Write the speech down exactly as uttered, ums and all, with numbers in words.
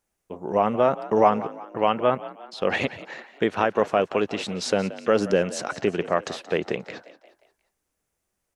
Rwanda, Rwanda, Rwanda, sorry, with high-profile politicians and presidents actively participating.